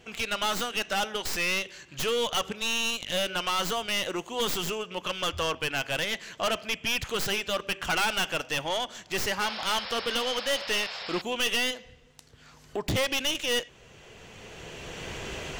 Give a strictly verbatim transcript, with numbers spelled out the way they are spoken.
उनकी नमाज़ों के ताल्लुक़ से जो अपनी नमाज़ों में रुकू और सुजूद मुकम्मल तौर पे ना करें और अपनी पीठ को सही तौर पे खड़ा ना करते हों, जैसे हम आम तौर पे लोगों को देखते हैं रुकू में गए, उठे भी नहीं कि